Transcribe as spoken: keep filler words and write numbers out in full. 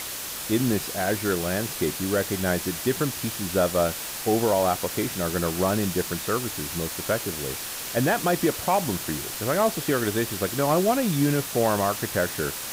in this Azure landscape, you recognize that different pieces of a overall application are going to run in different services most effectively. And that might be a problem for you. Because I also see organizations like, no, I want a uniform architecture